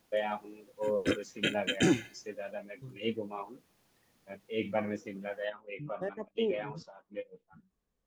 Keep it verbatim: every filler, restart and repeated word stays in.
गया हूँ और शिमला गया हूँ, इससे ज़्यादा मैं हुँ। नहीं घुमा हूँ। अ, एक बार मैं शिमला गया हूँ, एक बार मैं मनाली गया हूँ, अपनी साथ में होता